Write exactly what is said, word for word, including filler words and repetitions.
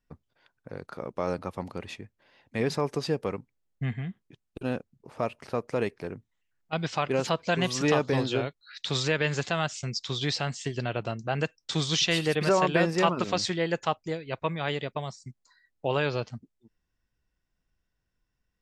E, ka- bazen kafam karışıyor. Meyve salatası yaparım. Hı hı. Üstüne farklı tatlar eklerim. Abi farklı Biraz tatların hepsi tuzluya tatlı benze. olacak. Tuzluya benzetemezsin. Tuzluyu sen sildin aradan. Ben de tuzlu Hiç, şeyleri hiçbir zaman mesela tatlı benzeyemez mi? fasulyeyle tatlı yapamıyor. Hayır yapamazsın. Olay o zaten.